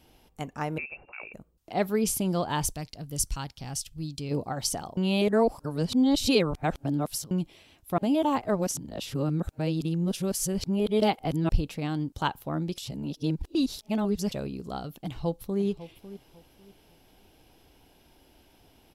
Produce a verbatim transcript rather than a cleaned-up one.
and I make you. Every single aspect of this podcast we do ourselves. From it or was to a Patreon platform because you can always show you love and hopefully, hopefully